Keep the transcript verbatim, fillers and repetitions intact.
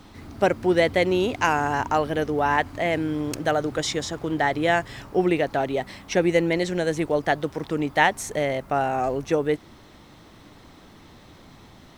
per poder tenir eh, el graduat eh, de l'educació secundària obligatòria. Això, evidentment, és una desigualtat d'oportunitats eh, pels joves.